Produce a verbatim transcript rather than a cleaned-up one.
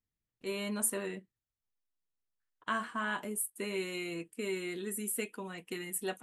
Eh, no sé, ajá, este, que les dice como de que es la